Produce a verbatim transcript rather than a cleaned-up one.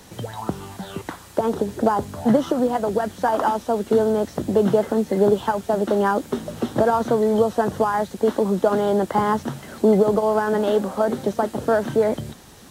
Thank you. Goodbye. This year we have a website also, which really makes a big difference. It really helps everything out. But also we will send flyers to people who've donated in the past. We will go around the neighborhood, just like the first year.